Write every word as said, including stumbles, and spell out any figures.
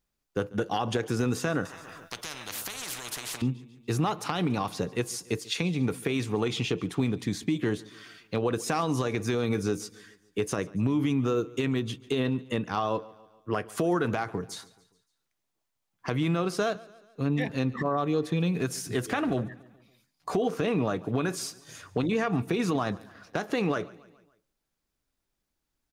The, the object is in the center. But then the phase rotation is not timing offset. It's it's changing the phase relationship between the two speakers. And what it sounds like it's doing is it's it's like moving the image in and out, like forward and backwards. Have you noticed that in, yeah. in car audio tuning? It's it's kind of a cool thing. Like when it's when you have them phase aligned, that thing like